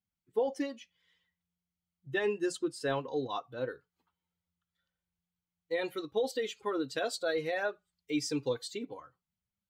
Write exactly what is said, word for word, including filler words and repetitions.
voltage, then this would sound a lot better. And for the pole station part of the test, I have a simplex T-bar.